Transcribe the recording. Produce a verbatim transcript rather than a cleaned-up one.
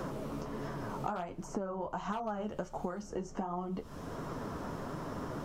Alright, so a halide, of course, is found